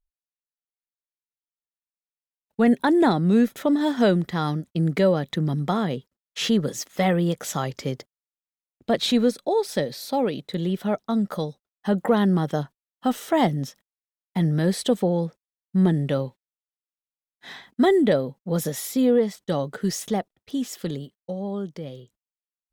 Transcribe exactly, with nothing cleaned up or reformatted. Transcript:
When Anna moved from her hometown in Goa to Mumbai, she was very excited. But she was also sorry to leave her uncle, her grandmother, her friends, and most of all, Mundo. Mundo was a serious dog who slept peacefully all day.